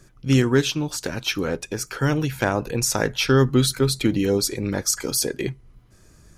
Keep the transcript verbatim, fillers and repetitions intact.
The original statuette is currently found inside Churubusco Studios in Mexico City.